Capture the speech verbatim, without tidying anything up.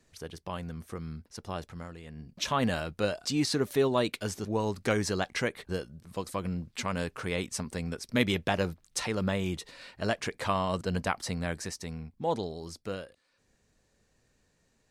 They're just buying them from suppliers primarily in China. But do you sort of feel like as the world goes electric, that Volkswagen trying to create something that's maybe a better tailor-made electric car than adapting their existing models? But